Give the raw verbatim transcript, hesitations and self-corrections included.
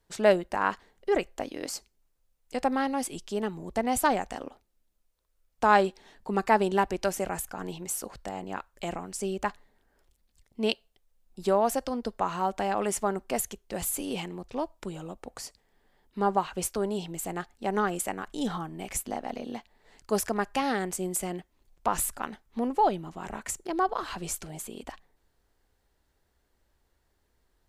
löytää yrittäjyys, jota mä en olisi ikinä muuten edes ajatellut. Tai kun mä kävin läpi tosi raskaan ihmissuhteen ja eron siitä, niin joo, se tuntui pahalta ja olisi voinut keskittyä siihen, mutta loppujen lopuksi mä vahvistuin ihmisenä ja naisena ihan next levelille, koska mä käänsin sen paskan mun voimavaraksi ja mä vahvistuin siitä.